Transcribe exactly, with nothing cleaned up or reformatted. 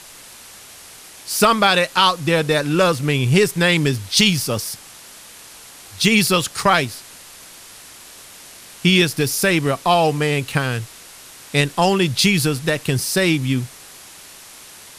Somebody out there that loves me, his name is Jesus. Jesus Christ. He is the Savior of all mankind. And only Jesus that can save you